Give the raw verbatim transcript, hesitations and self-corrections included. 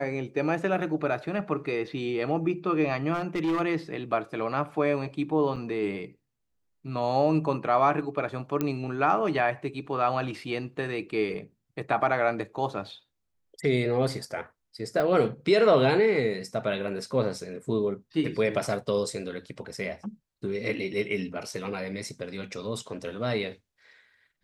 en el tema de las recuperaciones, porque si hemos visto que en años anteriores el Barcelona fue un equipo donde no encontraba recuperación por ningún lado, ya este equipo da un aliciente de que está para grandes cosas. Sí, no, sí está. Sí está. Bueno, pierda o gane, está para grandes cosas en el fútbol. Te Sí, puede sí. pasar todo siendo el equipo que seas. El, el, el Barcelona de Messi perdió ocho dos contra el Bayern.